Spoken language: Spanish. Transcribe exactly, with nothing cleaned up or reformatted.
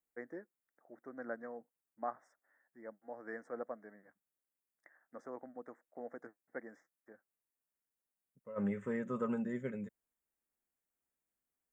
veinte, justo en el año más, digamos, denso de la pandemia. No sé vos cómo, te- cómo fue tu experiencia. Para mí fue totalmente diferente.